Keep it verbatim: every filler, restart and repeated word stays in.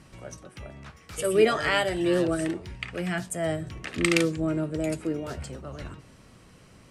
was before. So if we don't add a new one. We have to move one over there if we want to, but we don't.